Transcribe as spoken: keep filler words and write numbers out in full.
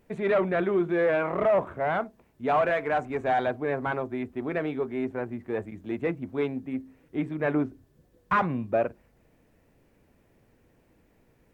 Era una luz eh, roja, y ahora, gracias a las buenas manos de este buen amigo que es Francisco de Asís Lechas y Fuentes, es una luz ámbar.